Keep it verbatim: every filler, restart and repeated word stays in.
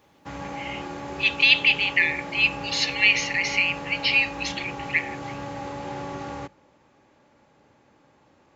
I tipi di dati possono essere semplici o strutturati.